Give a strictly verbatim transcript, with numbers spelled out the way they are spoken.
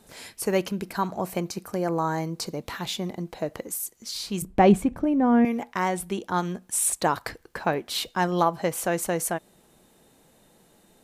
so they can become authentically aligned to their passion and purpose. She's basically known as the Unstuck Coach. I love her so, so, so.